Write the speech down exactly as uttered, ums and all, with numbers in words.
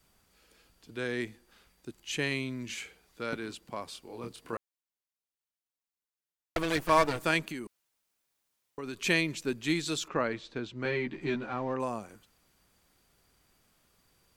today the change that is possible. Let's pray. Heavenly Father, thank you for the change that Jesus Christ has made in our lives.